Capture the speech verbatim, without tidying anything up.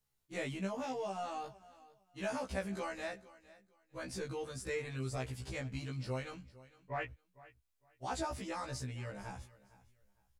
Yeah, you know how uh, you know how Kevin Garnett went to Golden State and it was like, if you can't beat him, join him. Right. Watch out for Giannis in a year and a half.